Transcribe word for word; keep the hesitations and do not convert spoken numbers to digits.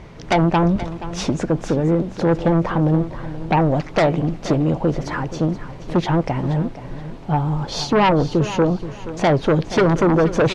担当起这个责任。昨天他们帮我带领姐妹会的查经，非常感恩。呃，希望我就说，在做见证的这